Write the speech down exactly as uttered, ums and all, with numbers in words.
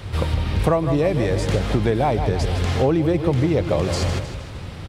From the heaviest to the lightest, all Iveco vehicles